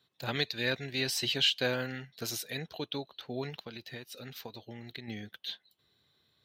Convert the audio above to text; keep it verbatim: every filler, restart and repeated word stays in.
Damit werden wir sicherstellen, dass das Endprodukt hohen Qualitätsanforderungen genügt.